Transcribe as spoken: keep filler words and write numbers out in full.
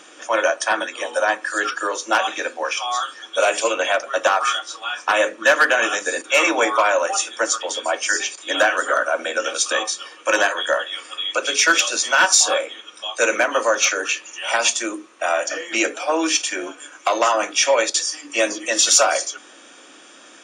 pointed out time and again that I encourage girls not to get abortions, that I told them to have adoptions. I have never done anything that in any way violates the principles of my church in that regard. I've made other mistakes, but in that regard. But the church does not say that a member of our church has to uh, be opposed to allowing choice in, in society.